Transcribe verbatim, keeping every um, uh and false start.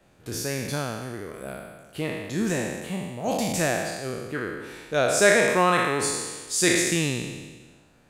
at the same time. Uh, can't do that. Can't multitask. Uh, Second Chronicles sixteen.